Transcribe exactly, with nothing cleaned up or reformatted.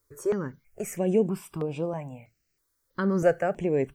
тело и свое густое желание. Оно затапливает